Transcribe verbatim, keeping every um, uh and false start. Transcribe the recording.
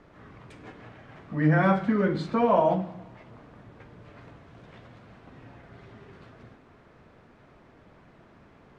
we have to install